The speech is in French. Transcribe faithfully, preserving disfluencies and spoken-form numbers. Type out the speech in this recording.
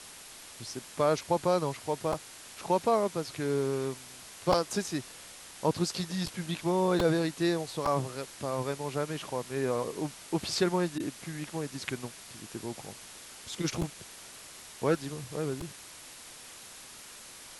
Je sais pas, je crois pas, non, je crois pas. Je crois pas, hein, parce que. Enfin, tu sais, c'est. Entre ce qu'ils disent publiquement et la vérité, on saura vra- pas vraiment jamais, je crois. Mais euh, o- officiellement et di- publiquement, ils disent que non, qu'ils étaient pas au courant. Ce que je trouve. Ouais, dis-moi, ouais, vas-y.